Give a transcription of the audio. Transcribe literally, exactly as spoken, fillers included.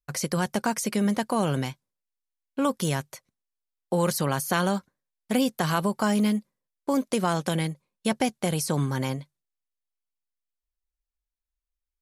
kaksituhattakaksikymmentäkolme. Lukijat Ursula Salo, Riitta Havukainen, Puntti Valtonen ja Petteri Summanen.